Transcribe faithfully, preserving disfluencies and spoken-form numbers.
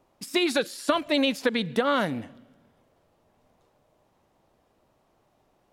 He sees that something needs to be done.